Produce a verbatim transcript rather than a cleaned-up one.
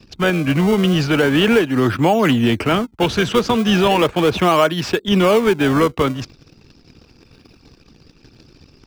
Semaine du nouveau ministre de la Ville et du Logement, Olivier Klein. Pour ses soixante-dix ans, la Fondation Aralis innove et développe un dispositif